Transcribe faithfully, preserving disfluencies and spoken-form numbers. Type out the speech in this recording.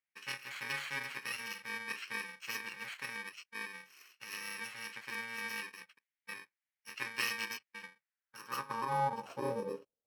كلهم خير.